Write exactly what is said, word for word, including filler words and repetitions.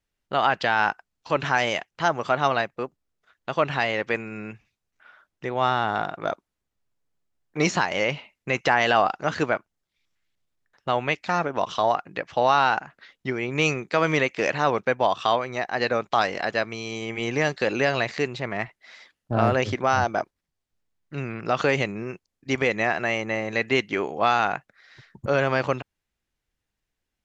เราอาจจะคนไทยอ่ะถ้าเหมือนเขาทำอะไรปุ๊บแล้วคนไทยเป็นเรียกว่าแบบนิสัยในใจเราอ่ะก็คือแบบเราไม่กล้าไปบอกเขาอ่ะเดี๋ยวเพราะว่าอยู่นิ่งๆก็ไม่มีอะไรเกิดถ้าหมดไปบอกเขาอย่างเงี้ยอาจจะโดนต่อยอาจจะมีมีเรื่องเกิดเรื่องอะไรขึ้นใช่ไหมใช่เราเลยคิดว่าแบบอืมเราเคยเห็นดีเบตเนี้ยในใน Reddit อยู่ว่าเออทำไมคน